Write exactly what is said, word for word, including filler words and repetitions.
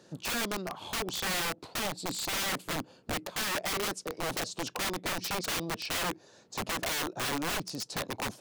German wholesale prices slide from Nicole Elliott at Investors Chronicle. She's on the show to give her, her latest technical